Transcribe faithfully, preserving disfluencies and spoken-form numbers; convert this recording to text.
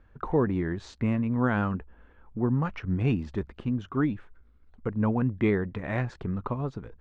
The courtiers standing round were much amazed at the King's grief, but no one dared to ask him the cause of it.